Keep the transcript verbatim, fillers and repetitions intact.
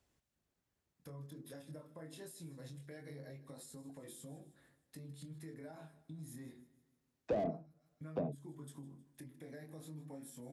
Então, tu- acho que dá para partir assim. A gente pega a equação do Poisson, tem que integrar em Z, Tá, tá? Não, não, desculpa, desculpa. Tem que pegar a equação do Poisson